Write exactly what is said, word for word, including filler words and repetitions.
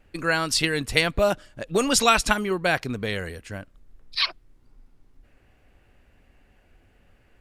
grounds here in Tampa. When was the last time you were back in the Bay Area, Trent?